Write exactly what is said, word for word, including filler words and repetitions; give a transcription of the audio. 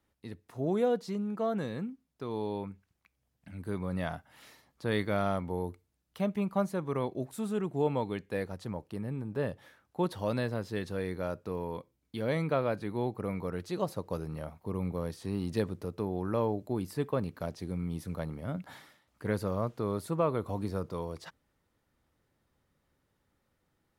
이제 보여진 거는 또 그 뭐냐 저희가 뭐 캠핑 컨셉으로 옥수수를 구워 먹을 때 같이 먹긴 했는데 그 전에 사실 저희가 또 여행 가가지고 그런 거를 찍었었거든요. 그런 것이 이제부터 또 올라오고 있을 거니까 지금 이 순간이면. 그래서 또 수박을 거기서도 자...